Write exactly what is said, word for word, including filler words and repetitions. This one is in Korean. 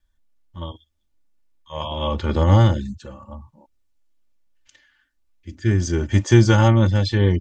아, 아, 대단하네, 진짜. 비틀즈, 비틀즈 하면 사실